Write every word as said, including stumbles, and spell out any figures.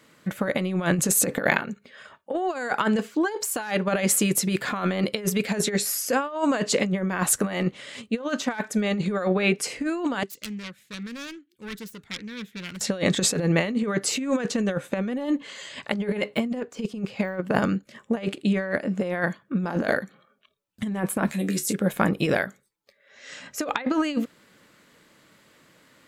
for anyone to stick around. Or on the flip side, what I see to be common is because you're so much in your masculine, you'll attract men who are way too much in their feminine, or just a partner if you're not necessarily interested in men who are too much in their feminine, and you're going to end up taking care of them like you're their mother. And that's not going to be super fun either. So I believe